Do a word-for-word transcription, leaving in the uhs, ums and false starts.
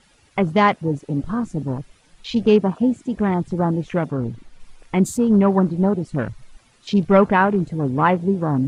As that was impossible, she gave a hasty glance around the shrubbery, and seeing no one to notice her, she broke out into a lively run.